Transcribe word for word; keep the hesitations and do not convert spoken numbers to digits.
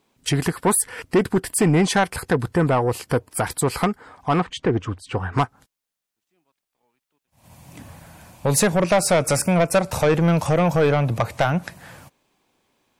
Чиглэх бус дэд бүтцийн нэн шаардлагатай бүтээн байгуулалтад зарцуулах нь оновчтой гэж үзэж байгаа юм а. Улсын хурлаас засгийн газарт хоёр мың хорин хоёр онд багтаан